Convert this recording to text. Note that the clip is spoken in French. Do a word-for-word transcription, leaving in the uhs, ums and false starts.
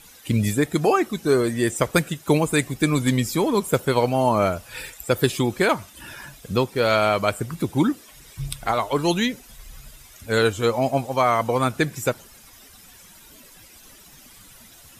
qui me disait que bon, écoute, il euh, y a certains qui commencent à écouter nos émissions, donc ça fait vraiment, euh, ça fait chaud au cœur. Donc, euh, bah, c'est plutôt cool. Alors aujourd'hui, euh, je, on, on va aborder un thème qui s'appelle